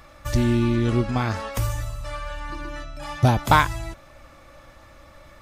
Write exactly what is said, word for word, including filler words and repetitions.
di rumah bapak